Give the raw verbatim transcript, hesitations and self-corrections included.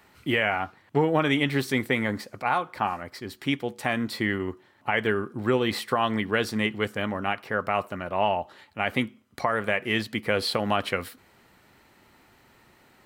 Yeah. Well, one of the interesting things about comics is people tend to either really strongly resonate with them or not care about them at all. And I think part of that is because so much of